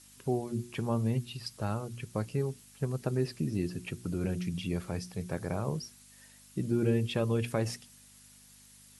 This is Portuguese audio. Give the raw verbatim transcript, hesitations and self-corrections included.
Pô, ultimamente está, tipo, aqui o clima tá meio esquisito. Tipo, durante o dia faz trinta graus e durante a noite faz